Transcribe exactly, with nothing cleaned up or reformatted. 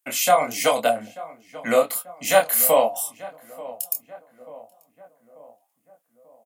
Charles Jordan, l'autre Jacques Faure.